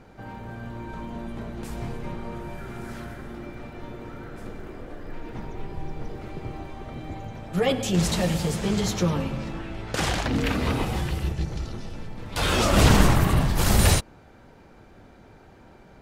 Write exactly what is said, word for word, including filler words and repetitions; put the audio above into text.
Red team's turret has been destroyed.